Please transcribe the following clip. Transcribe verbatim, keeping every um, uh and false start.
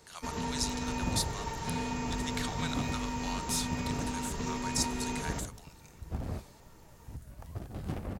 Grammar-Neusiedler, Usmar, wird wie kaum ein anderer Ort mit dem Begriff Arbeitslosigkeit verbunden.